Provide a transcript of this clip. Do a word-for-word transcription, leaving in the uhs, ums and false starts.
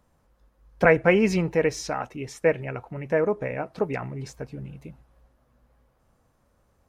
Tra i paesi interessati esterni alla Comunità Europea troviamo gli Stati Uniti.